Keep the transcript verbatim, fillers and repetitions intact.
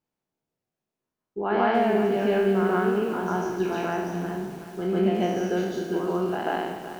Why are you carrying money? Asked the tribesman when he had searched the gold bag.